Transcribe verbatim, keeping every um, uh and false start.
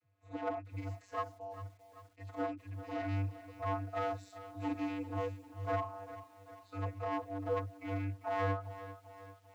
If we want to be successful, it's going to depend on us living with God, so that God will work in our